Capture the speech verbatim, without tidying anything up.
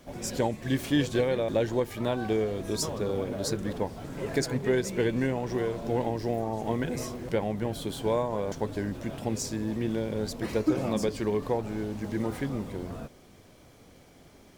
Ce qui amplifie, je dirais, la, la joie finale de, de, cette, de cette victoire. Qu'est-ce qu'on peut espérer de mieux en, jouer, pour, en jouant en M L S ? Super ambiance ce soir, je crois qu'il y a eu plus de trente-six mille spectateurs, on a battu le record du, du B M O Field. Donc, euh...